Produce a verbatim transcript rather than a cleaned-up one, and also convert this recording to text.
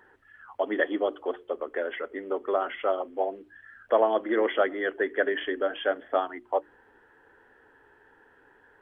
amire hivatkoztak a kereslet indoklásában, talán a bírósági értékelésében sem számíthat.